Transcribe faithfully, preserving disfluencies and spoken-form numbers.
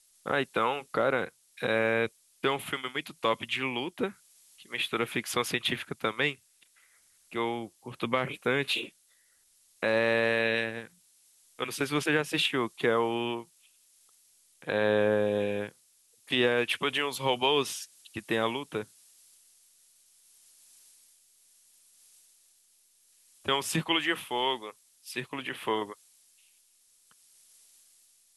Ah, então, cara, é, tem um filme muito top de luta, que mistura ficção científica também, que eu curto bastante. É, eu não sei se você já assistiu, que é o. é, que é tipo de uns robôs que tem a luta. Tem um Círculo de Fogo. Círculo de Fogo.